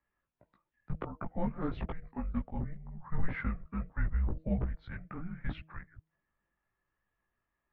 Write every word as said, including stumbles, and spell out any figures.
The protocol has been undergoing revision and review over its entire history.